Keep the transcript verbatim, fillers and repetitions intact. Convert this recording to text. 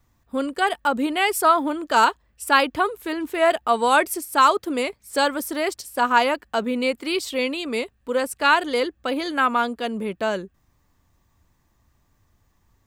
हुनकर अभिनयसँ हुनका साठिम फिल्मफेयर अवार्ड्स साउथमे सर्वश्रेष्ठ सहायक अभिनेत्री श्रेणीमे पुरस्कार लेल पहिल नामांकन भेटल।